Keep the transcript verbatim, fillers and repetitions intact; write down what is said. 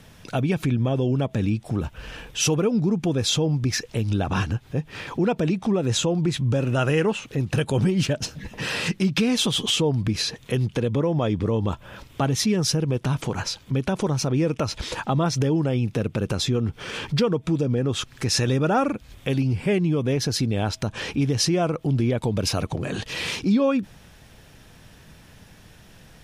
había filmado una película sobre un grupo de zombies en La Habana, ¿eh? Una película de zombies verdaderos, entre comillas, y que esos zombies, entre broma y broma, parecían ser metáforas, metáforas abiertas a más de una interpretación. Yo no pude menos que celebrar el ingenio de ese cineasta y desear un día conversar con él. Y hoy